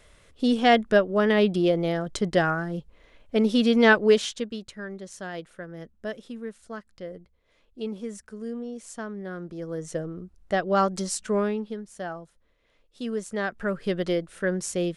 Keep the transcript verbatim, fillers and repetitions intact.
He had but one idea now, to die, and he did not wish to be turned aside from it, but he reflected, in his gloomy somnambulism, that while destroying himself, he was not prohibited from saving